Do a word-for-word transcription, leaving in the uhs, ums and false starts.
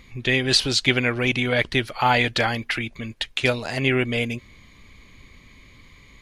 Davis was given a radioactive iodine treatment to kill any remaining